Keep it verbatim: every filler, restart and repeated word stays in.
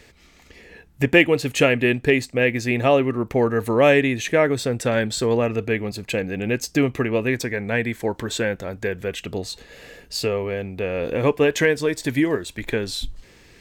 The big ones have chimed in. Paste Magazine, Hollywood Reporter, Variety, the Chicago Sun-Times. So a lot of the big ones have chimed in. And it's doing pretty well. I think it's like a ninety-four percent on dead vegetables. So, and uh, I hope that translates to viewers because